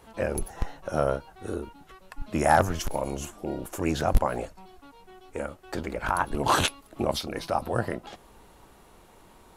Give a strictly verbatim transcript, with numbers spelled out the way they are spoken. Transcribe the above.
and uh, the, the average ones will freeze up on you, you know, because they get hot, and all of a sudden they stop working.